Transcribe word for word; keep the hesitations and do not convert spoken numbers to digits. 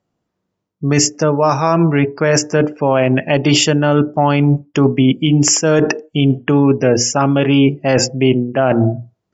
Mister Waham requested for an additional point to be inserted into the summary has been done.